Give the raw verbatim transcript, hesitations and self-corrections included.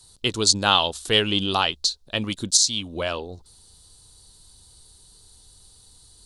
It was now fairly light, and we could see well.